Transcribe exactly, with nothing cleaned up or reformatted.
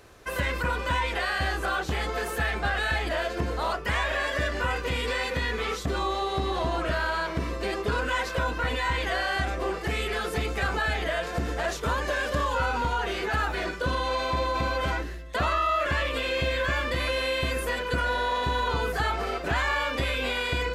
Sem fronteiras, ó gente sem barreiras, ó terra de partilha e de mistura, que tornas companheiras por trilhos e cameiras, as contas do amor e da aventura. Torem e Landim se cruzam, Landim e